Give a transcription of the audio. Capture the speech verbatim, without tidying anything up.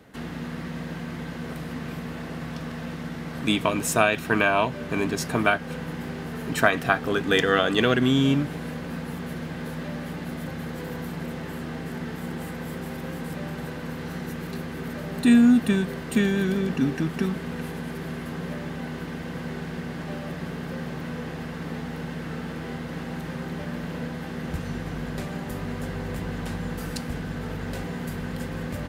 leave on the side for now, and then just come back and try and tackle it later on, you know what I mean? Do do do do do do.